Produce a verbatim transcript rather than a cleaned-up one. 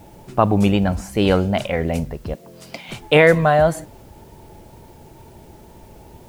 pa bumili ng sale na airline ticket. Air miles